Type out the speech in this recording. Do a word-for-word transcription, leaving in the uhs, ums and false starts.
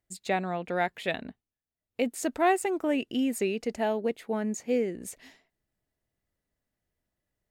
general direction. It's surprisingly easy to tell which one's his.